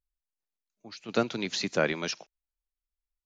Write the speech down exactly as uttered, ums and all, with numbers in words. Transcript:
Um estudante universitário masculino